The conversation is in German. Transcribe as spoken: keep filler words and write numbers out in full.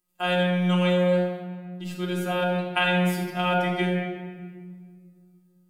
eine neue, ich würde sagen, einzigartige